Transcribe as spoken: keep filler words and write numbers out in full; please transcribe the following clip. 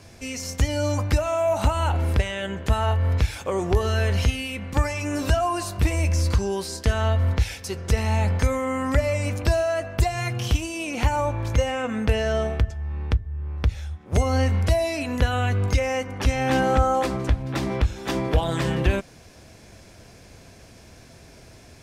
He still go huff and puff, or would he bring those pigs cool stuff to decorate the deck he helped them build? Would they not get killed? Wonder